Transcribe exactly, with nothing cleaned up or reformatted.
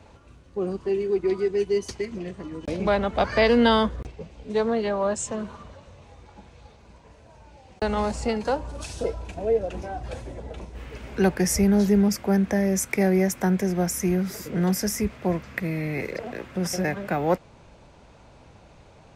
Por eso te digo, yo llevé de ese y me salió bien. Bueno, papel no. Yo me llevo ese. ¿De novecientos? Sí, me voy a llevar una. Lo que sí nos dimos cuenta es que había estantes vacíos. No sé si porque pues se acabó